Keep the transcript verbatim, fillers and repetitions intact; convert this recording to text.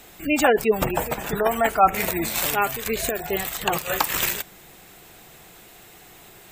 नहीं चढ़ती होंगी? किलो में काफी पीस काफी पीस चढ़ते हैं। अच्छा